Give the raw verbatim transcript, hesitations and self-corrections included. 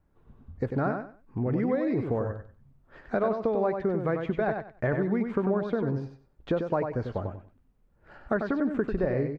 If not, what are you waiting for? I'd also like to invite you back every week for more sermons just like this one. Our sermon for today